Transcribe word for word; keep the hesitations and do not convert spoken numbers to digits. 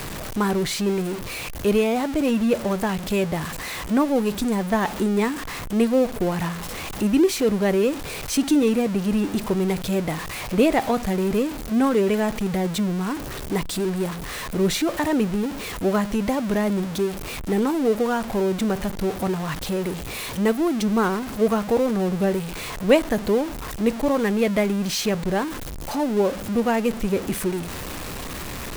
ma rũcinĩ ĩrĩa yambĩrĩirie o thaa kenda no gũgĩkinya thaa inya nĩ gũkwara. Ithimi cia ũrugarĩ cikinyĩire digiri ikũmi na kenda. Rĩera o ta rĩrĩ no rĩo rĩgatinda Juma na Kiumia. Rũciũ Aramithi gũgatinda mbura nyingĩ na noguo gũgakorwo Jumatatũ ona wakerĩ. Naguo Jumaa gũgakorwo na ũrugarĩ. Wetatũ nĩ kũronania dalili cia mbura, koguo ndũgagĩtige iburi.